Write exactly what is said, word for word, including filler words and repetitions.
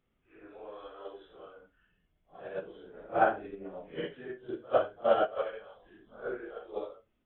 ajatus, että pääsi, niin on keksitty tai pääpäivänä on siis mäyriä tuolla